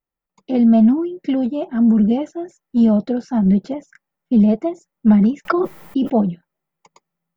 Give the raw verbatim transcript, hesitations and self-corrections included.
El menú incluye hamburguesas y otros sándwiches, filetes, marisco y pollo.